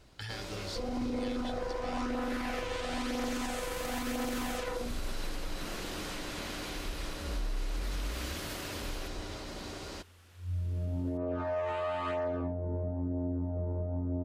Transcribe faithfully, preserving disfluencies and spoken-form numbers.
have those reactions.